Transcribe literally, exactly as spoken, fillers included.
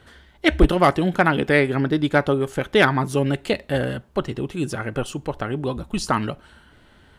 E poi trovate un canale Telegram dedicato alle offerte Amazon che eh, potete utilizzare per supportare il blog acquistando